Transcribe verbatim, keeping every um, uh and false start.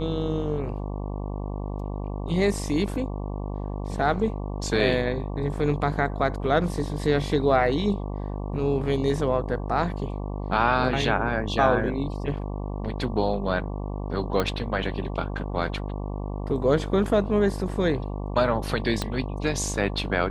em, em Recife, sabe? Sei. É, a gente foi num parque aquático lá, não sei se você já chegou aí, no Veneza Water Park. Ah, já, já. Paulista. Muito bom, mano. Eu gosto demais daquele parque aquático. Tu gosta? Quando foi a última vez que tu foi? Mano, foi em dois mil e dezessete, velho.